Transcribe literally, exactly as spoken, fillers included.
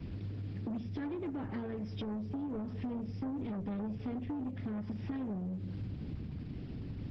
We studied about Alex Josie, Rosalind Sood, and Danny Sentry in the class assignment.